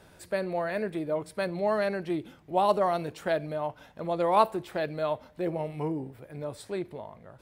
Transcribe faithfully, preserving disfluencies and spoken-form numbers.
Spend more energy. They'll expend more energy while they're on the treadmill, and while they're off the treadmill, they won't move and they'll sleep longer.